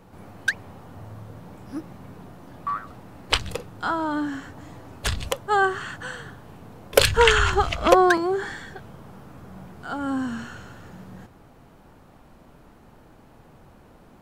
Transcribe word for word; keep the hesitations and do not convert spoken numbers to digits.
Ah. Ah. Oh. Ah.